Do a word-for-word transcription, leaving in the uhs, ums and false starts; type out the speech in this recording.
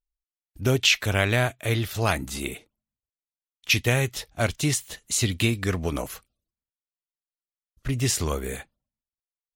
Дочь короля Эльфландии. Читает артист Сергей Горбунов. Предисловие.